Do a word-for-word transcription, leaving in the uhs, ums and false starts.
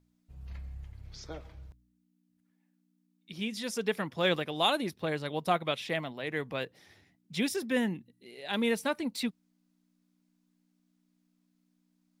What's up? He's just a different player. Like a lot of these players, like we'll talk about Shaman later, but Juice has been, I mean, it's nothing too